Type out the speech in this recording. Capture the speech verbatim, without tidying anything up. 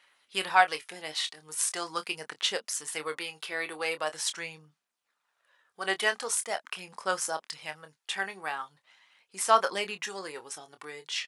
He had hardly finished and was still looking at the chips as they were being carried away by the stream, when a gentle step came close up to him, and turning round, he saw that Lady Julia was on the bridge.